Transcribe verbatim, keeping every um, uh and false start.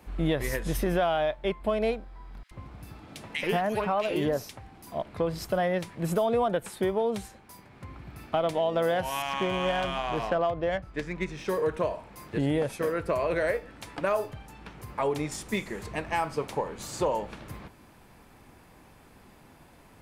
Yes, this is a eight point eight hand collar. Yes, oh, closest to nine. This is the only one that swivels out of all the rest wow. screen we have. They sell out there. Just in case you're short or tall. Just yes. Short or tall. Okay. Now, I would need speakers and amps, of course. So.